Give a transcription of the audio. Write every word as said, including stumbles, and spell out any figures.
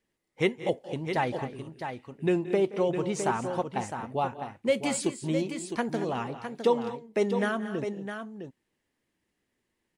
เห็นอกเห็นใจคนอื่นหนึ่งเปโตรบทที่สามข้อแปดบอกว่าในที่สุดนี้ท่านทั้งหลายจงเป็นน้ำหนึ่ง